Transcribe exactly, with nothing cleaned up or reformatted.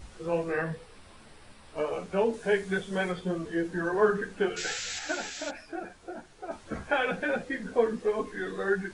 It's on there. Uh, don't take this medicine if you're allergic to it. How the hell are you going to know if you're allergic